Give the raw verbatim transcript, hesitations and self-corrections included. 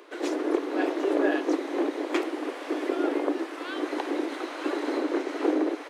Imagine that.